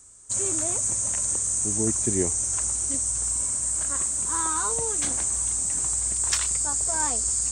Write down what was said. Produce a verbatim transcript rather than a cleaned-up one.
보고 있으려. 아, 아버지. 가까이.